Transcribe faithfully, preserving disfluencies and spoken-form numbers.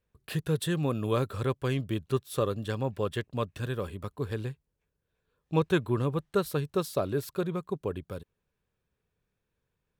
ଦୁଃଖିତ ଯେ ମୋ ନୂଆ ଘର ପାଇଁ ବିଦ୍ୟୁତ ସରଞ୍ଜାମ ବଜେଟ୍ ମଧ୍ୟରେ ରହିବାକୁ ହେଲେ, ମୋତେ ଗୁଣବତ୍ତା ସହିତ ସାଲିସ କରିବାକୁ ପଡ଼ିପାରେ।